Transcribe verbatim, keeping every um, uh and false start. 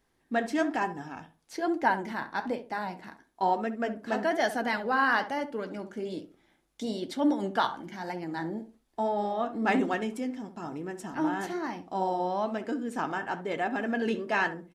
มันเชื่อมกันนะคะเชื่อมกันค่ะอัปเดตได้ค่ะอ๋อมันมันมันก็จะแสดงว่าได้ตรวจนิวคลีกี่ชั่วโมงก่อนค่ะอะไรอย่างนั้นอ๋อหมายถึงว่าในเจี้ยนคังเป่านี้มันสามารถใช่อ๋อมันก็คือสามารถอัปเดตได้เพราะนั้นมันลิงก์กัน